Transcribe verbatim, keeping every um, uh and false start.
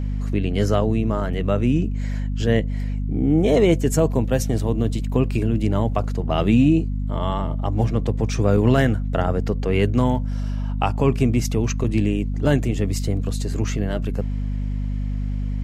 chvíli nezaujíma a nebaví, že neviete celkom presne zhodnotiť, koľkých ľudí naopak to baví a, a možno to počúvajú len práve toto jedno a koľkým by ste uškodili len tým, že by ste im proste zrušili napríklad